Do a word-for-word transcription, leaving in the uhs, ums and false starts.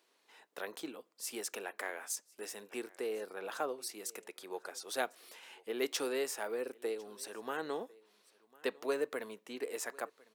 tranquilo si es que la cagas, de sentirte relajado si es que te equivocas. O sea, el hecho de saberte un ser humano te puede permitir esa capacidad